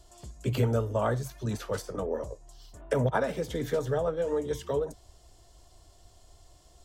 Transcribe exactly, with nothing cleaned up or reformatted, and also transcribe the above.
became the largest police force in the world. And why that history feels relevant when you're scrolling